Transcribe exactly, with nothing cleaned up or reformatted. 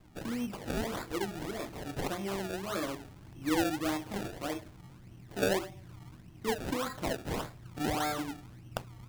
any horse that exists somewhere in the world, you're in black holes, right? So, like, this pure type, um,